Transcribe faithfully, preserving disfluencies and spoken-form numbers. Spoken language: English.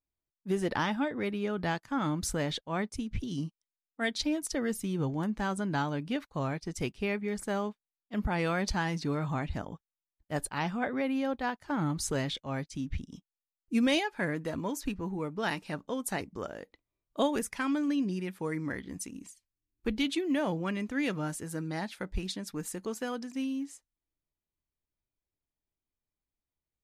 Visit iHeartRadio.com slash RTP for a chance to receive a one thousand dollars gift card to take care of yourself and prioritize your heart health. That's iHeartRadio.com slash RTP. You may have heard that most people who are Black have O-type blood. O is commonly needed for emergencies. But did you know one in three of us is a match for patients with sickle cell disease?